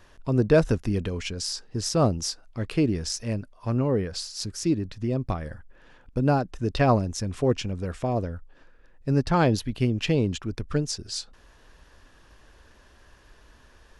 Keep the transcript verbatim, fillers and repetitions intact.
On the death of Theodosius, his sons, Arcadius and Honorius, succeeded to the empire, but not to the talents and fortune of their father, and the times became changed with the princes.